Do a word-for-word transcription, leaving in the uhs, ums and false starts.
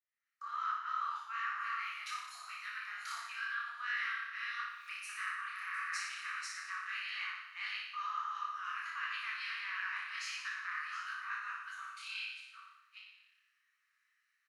ก็ต้องบอกว่าโอ้ยในช่วงโควิดนะมันกระทบเยอะนะเพราะว่าห้างปิดสถานบริการใช่ไหมคะก็ทำให้นี่แหละแม่ลิงก็รัฐบาลมีการเยียวยาให้หน่วยซิลต่างๆเนี่ยแต่ว่าคนที่